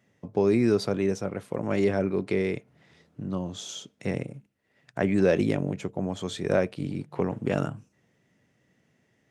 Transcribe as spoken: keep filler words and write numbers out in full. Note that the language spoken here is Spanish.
ha podido salir esa reforma y es algo que nos eh, ayudaría mucho como sociedad aquí colombiana.